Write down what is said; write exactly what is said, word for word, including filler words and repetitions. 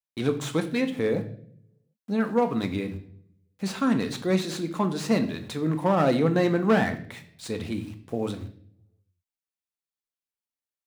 He looked swiftly at her, then at Robin again. "His Highness graciously condescended to inquire your name and rank," said he, pausing.